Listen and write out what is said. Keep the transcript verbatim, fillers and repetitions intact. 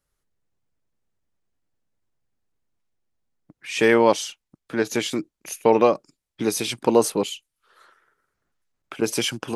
Şey var. PlayStation Store'da PlayStation Plus var. PlayStation